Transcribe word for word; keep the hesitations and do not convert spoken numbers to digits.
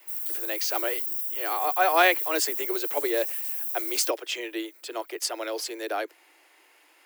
for the next summer. You know, I, I honestly think it was a, probably a, a missed opportunity to not get someone else in there, Dave.